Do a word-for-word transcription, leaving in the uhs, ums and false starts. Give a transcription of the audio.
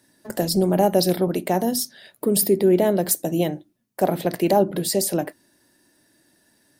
Actes numerades i rubricades constituiran l'expedient, que reflectirà el procés selectiu.